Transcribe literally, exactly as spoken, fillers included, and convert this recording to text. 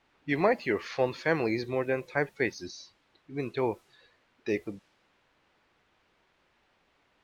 You might hear font families more than typefaces, even though they could